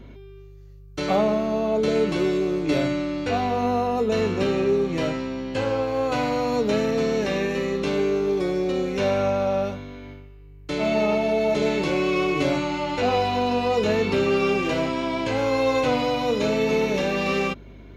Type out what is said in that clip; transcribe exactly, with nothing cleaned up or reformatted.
Alleluia, alleluia, alleluia, alleluia, alleluia.